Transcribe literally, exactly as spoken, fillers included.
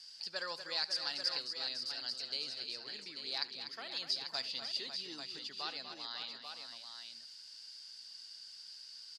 To Better Wolf Reacts, my name is Caleb Williams, and on today's video, we're going to be reacting and trying to answer the question, should you put your body on the line